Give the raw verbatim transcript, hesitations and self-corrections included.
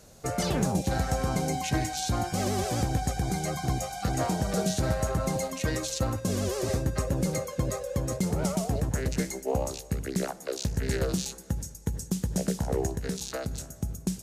Sound chaser. I got the sound chaser. Raging wars in the atmospheres, and the cold is set.